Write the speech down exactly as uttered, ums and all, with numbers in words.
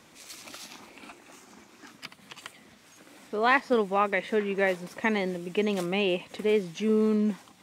The last little vlog I showed you guys was kind of in the beginning of May. Today's June